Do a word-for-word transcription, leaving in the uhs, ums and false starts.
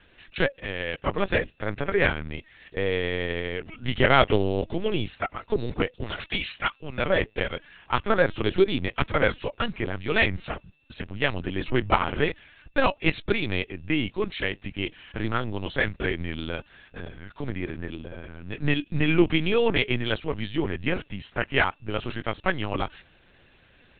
Cioè, eh, Papa sette, trentatré anni, eh, dichiarato comunista, ma comunque un artista, un rapper, attraverso le sue rime, attraverso anche la violenza, se vogliamo, delle sue barre, però esprime dei concetti che rimangono sempre nel, eh, come dire, nel, nel, nell'opinione e nella sua visione di artista che ha della società spagnola,